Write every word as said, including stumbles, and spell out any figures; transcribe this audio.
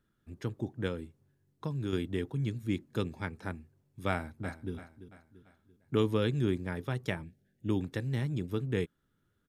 Trong cuộc đời, con người đều có những việc cần hoàn thành và đạt được. Đối với người ngại va chạm, luôn tránh né những vấn đề